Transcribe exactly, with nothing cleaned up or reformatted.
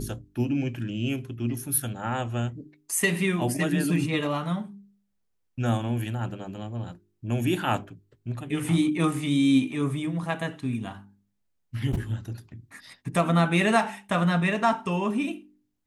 tudo muito limpo, tudo funcionava. Você viu, você Algumas viu vezes eu... sujeira lá, não? Não, não vi nada, nada, nada, nada. Não vi rato. Nunca vi Eu rato. vi, eu vi, eu vi um ratatouille lá. Eu vi rato também. Eu tava na beira da, tava na beira da torre.